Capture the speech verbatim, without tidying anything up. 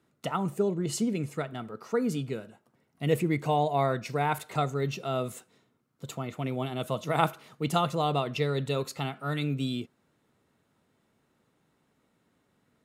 Downfield receiving threat number, crazy good. And if you recall our draft coverage of the twenty twenty-one N F L Draft, we talked a lot about Jared Doaks kind of earning the